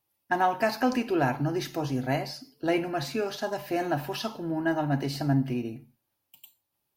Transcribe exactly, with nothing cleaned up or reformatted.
En el cas que el titular no disposi res, la inhumació s'ha de fer en la fossa comuna del mateix cementiri.